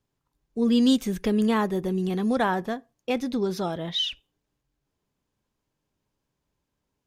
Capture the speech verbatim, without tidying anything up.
O limite de caminhada da minha namorada é de duas horas.